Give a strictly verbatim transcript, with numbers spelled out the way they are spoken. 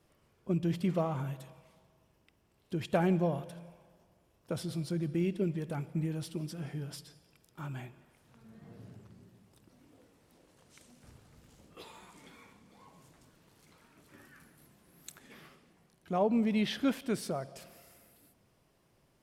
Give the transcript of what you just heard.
und durch die Wahrheit, durch dein Wort. Das ist unser Gebet und wir danken dir, dass du uns erhörst. Amen. Glauben, wie die Schrift es sagt.